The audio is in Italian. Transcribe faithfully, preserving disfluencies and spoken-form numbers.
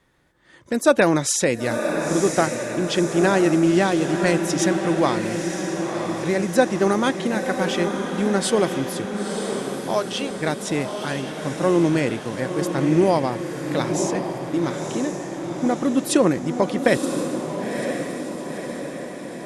Pensate a una sedia prodotta in centinaia di migliaia di pezzi sempre uguali, realizzati da una macchina capace di una sola funzione. Oggi, grazie al controllo numerico e a questa nuova classe di macchine, una produzione di pochi pezzi